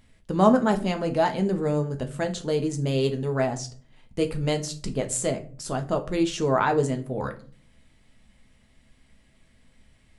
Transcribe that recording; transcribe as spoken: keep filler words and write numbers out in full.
The moment my family got in the room with the French lady's maid and the rest, they commenced to get sick, so I felt pretty sure I was in for it.